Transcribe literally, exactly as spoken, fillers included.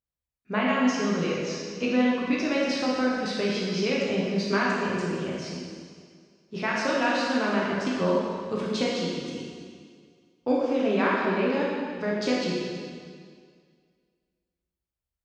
Mijn naam is Hilde Weerts. Ik ben computerwetenschapper gespecialiseerd in kunstmatige intelligentie. Je gaat zo luisteren naar mijn artikel over ChatGPT. Ongeveer een jaar geleden werd ChatGPT